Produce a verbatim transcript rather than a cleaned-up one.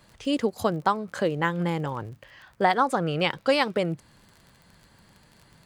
ที่ทุกคนต้องเคยนั่งแน่นอนและนอกจากนี้เนี่ยก็ยังเป็น